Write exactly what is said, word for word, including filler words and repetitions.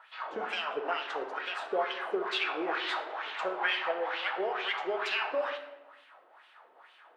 two thousand nine towards the start, thirteen years. The tournament going well, well, well,